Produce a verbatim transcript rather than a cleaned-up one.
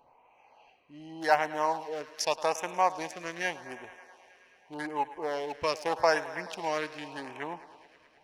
E a reunião só está sendo uma bênção na minha vida. O, o, o pastor faz vinte e uma horas de jejum